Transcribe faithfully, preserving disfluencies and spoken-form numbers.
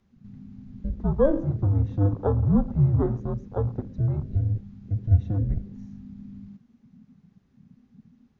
It provides information on happy versus or victory in inflation rates.